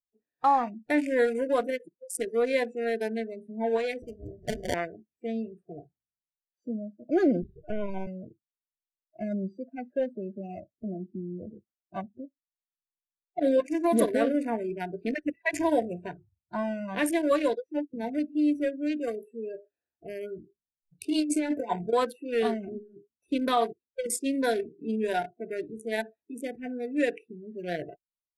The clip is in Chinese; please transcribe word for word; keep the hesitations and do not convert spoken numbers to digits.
嗯，但是如果在写作业之类的那种情况，我也写不出来声音出来。是的，那你呃呃你是开车所以说不能听音乐的啊？对。我开车走在路上我一般不听，但是开车我会放。嗯，而且我有的时候可能会听一些 radio 去，嗯，听一些广播去，嗯，听到最新的音乐或者一些一些他们的乐评之类的。